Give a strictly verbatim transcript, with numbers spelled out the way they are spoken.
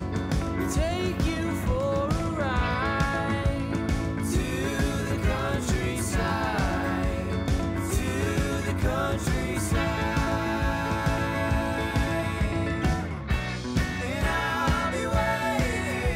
take you for a ride to the countryside, to the countryside.